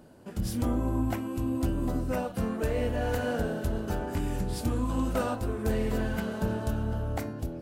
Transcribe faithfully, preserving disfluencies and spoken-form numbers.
Smooth operator.